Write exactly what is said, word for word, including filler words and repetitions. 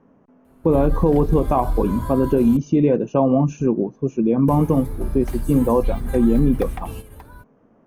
布莱克沃特大火引发的这一系列的伤亡事故，促使联邦政府对此尽早展开严密调查。